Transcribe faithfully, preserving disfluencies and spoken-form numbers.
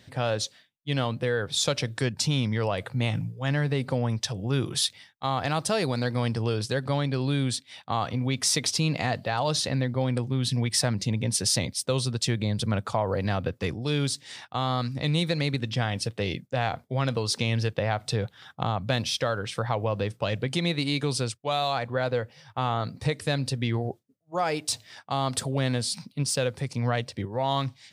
because, you know, they're such a good team. You're like, man, when are they going to lose? Uh, and I'll tell you when they're going to lose. They're going to lose uh, in week sixteen at Dallas, and they're going to lose in week seventeen against the Saints. Those are the two games I'm going to call right now that they lose. Um, and even maybe the Giants, if they that one of those games, if they have to uh, bench starters for how well they've played. But give me the Eagles as well. I'd rather um, pick them to be right um, to win as instead of picking right to be wrong.